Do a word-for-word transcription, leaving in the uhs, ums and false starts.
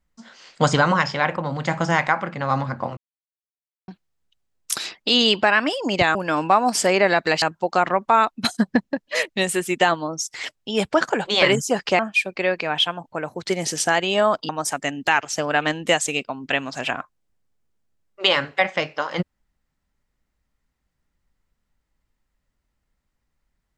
O si vamos a llevar como muchas cosas de acá porque no vamos a comprar. Y para mí, mira, uno, vamos a ir a la playa, poca ropa necesitamos. Y después con los Bien, precios que hay, yo creo que vayamos con lo justo y necesario y vamos a tentar seguramente, así que compremos allá. bien, perfecto.